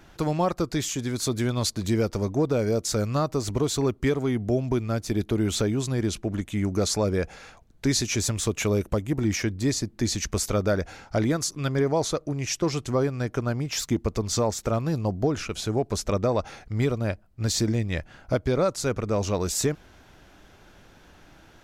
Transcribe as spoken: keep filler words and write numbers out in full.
марта тысяча девятьсот девяносто девятого года авиация НАТО сбросила первые бомбы на территорию Союзной Республики Югославия. тысяча семьсот человек погибли, еще десять тысяч пострадали. Альянс намеревался уничтожить военно-экономический потенциал страны, но больше всего пострадало мирное население. Операция продолжалась семь